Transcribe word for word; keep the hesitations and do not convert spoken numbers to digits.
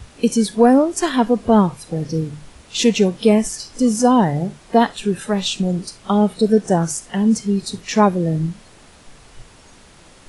It is well to have a bath ready, should your guest desire that refreshment after the dust and heat of travelling.